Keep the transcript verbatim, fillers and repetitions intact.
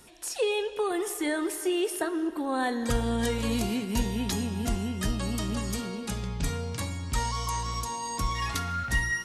千般相思心掛慮。